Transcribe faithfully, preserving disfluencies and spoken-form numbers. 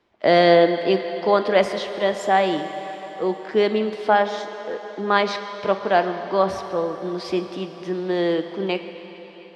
Uh, encontro essa esperança aí. O que a mim me faz mais procurar o gospel, no sentido de me conectar